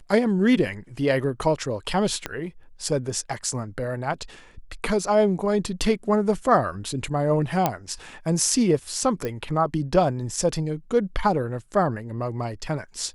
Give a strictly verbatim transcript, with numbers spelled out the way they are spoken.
"I am reading the agricultural chemistry," said this excellent baronet, "because I am going to take one of the farms into my own hands, and see if something cannot be done in setting a good pattern of farming among my tenants.